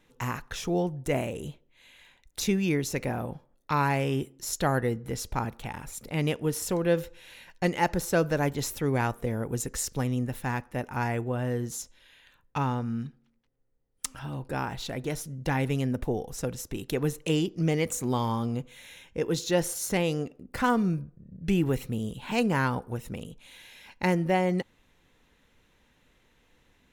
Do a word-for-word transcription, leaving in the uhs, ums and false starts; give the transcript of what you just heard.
actual day, two years ago, I started this podcast. And it was sort of an episode that I just threw out there. It was explaining the fact that I was, um, oh gosh, I guess diving in the pool, so to speak. It was eight minutes long. It was just saying, come be with me, hang out with me. And then